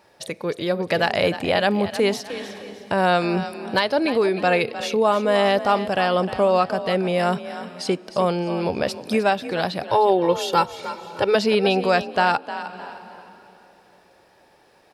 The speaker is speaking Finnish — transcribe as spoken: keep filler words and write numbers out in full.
kuin joku, ketä ei tiedä, mutta siis äm, näitä on niinku ympäri Suomea. Tampereella on Pro Akatemia, sitten on mun mielestä Jyväskylässä ja Oulussa. Tämmöisiä, niinku, että